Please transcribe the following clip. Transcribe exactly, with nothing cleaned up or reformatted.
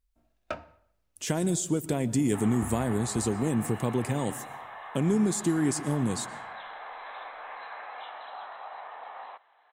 China's swift I D of a new virus is a win for public health. A new mysterious illness